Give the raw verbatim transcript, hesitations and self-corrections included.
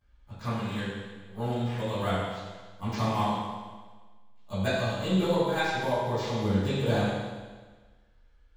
I come in here, room full of rappers. I'm talking about a ba- an indoor basketball court somewhere. Think of that.